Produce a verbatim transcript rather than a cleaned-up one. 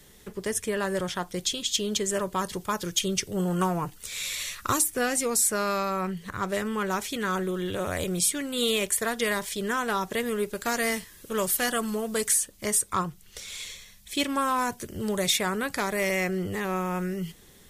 Puteți scrie la zero șapte cinci cinci zero patru patru cinci unu nouă. Astăzi o să avem la finalul emisiunii extragerea finală a premiului pe care îl oferă Mobex S A. Firma mureșeană care uh,